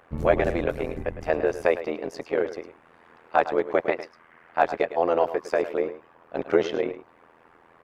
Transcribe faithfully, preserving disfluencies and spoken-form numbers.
we're going to be looking at tender safety and security, how to equip it, how to get on and off it safely, and crucially,